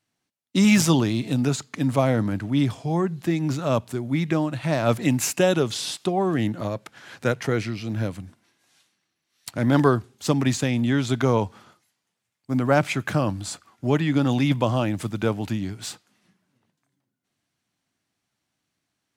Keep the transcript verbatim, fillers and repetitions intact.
Easily in this environment, we hoard things up that we don't have instead of storing up that treasures in heaven. I remember somebody saying years ago, when the rapture comes, what are you going to leave behind for the devil to use?